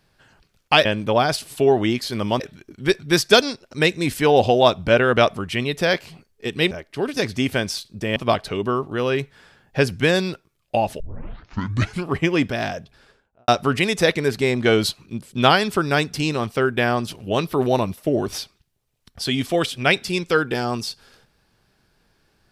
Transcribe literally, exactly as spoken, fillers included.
I, and the last four weeks in the month, th this doesn't make me feel a whole lot better about Virginia Tech. It made Georgia Tech's defense, Dan, of October really has been awful, been really bad. Uh, Virginia Tech in this game goes nine for nineteen on third downs, one for one on fourths. So you force nineteen third downs,